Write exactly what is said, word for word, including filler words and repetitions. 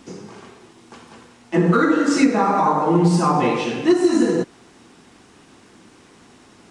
An urgency about our own salvation. This isn't